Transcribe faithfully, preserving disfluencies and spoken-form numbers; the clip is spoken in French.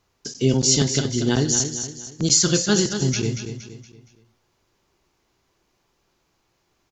et ancien cardinals n'y seraient pas étrangers.